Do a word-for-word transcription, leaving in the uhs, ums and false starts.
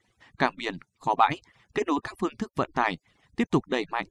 cảng biển, kho bãi, kết nối các phương thức vận tải, tiếp tục đẩy mạnh